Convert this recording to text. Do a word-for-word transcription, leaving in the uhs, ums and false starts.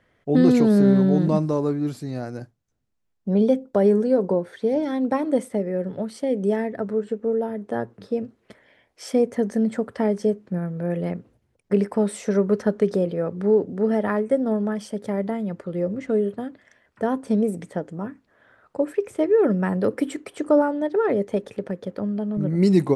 Onu da çok seviyorum. Hmm. Ondan da alabilirsin yani. Millet bayılıyor gofreye. Yani ben de seviyorum. O şey diğer abur cuburlardaki şey tadını çok tercih etmiyorum. Böyle glikoz şurubu tadı geliyor. Bu, bu herhalde normal şekerden yapılıyormuş. O yüzden daha temiz bir tadı var. Gofrik seviyorum ben de. O küçük küçük olanları var ya tekli paket ondan alırım. Mini